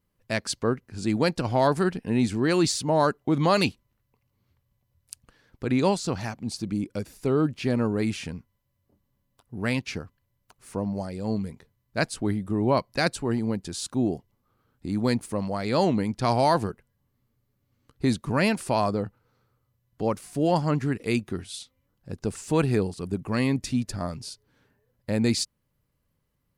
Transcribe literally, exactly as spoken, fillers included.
expert because he went to Harvard and he's really smart with money. But he also happens to be a third-generation rancher from Wyoming. That's where he grew up. That's where he went to school. He went from Wyoming to Harvard. His grandfather bought four hundred acres at the foothills of the Grand Tetons, and they